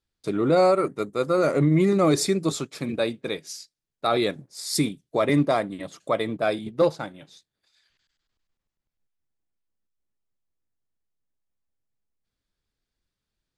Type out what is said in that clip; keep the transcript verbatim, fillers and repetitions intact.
Celular, ta, ta, ta, en mil novecientos ochenta y tres. Está bien, sí, cuarenta años, cuarenta y dos años.